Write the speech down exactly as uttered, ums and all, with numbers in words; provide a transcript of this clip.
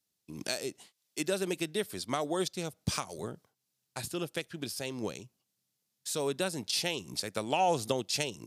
It, it doesn't make a difference. My words still have power. I still affect people the same way. So it doesn't change. Like the laws don't change.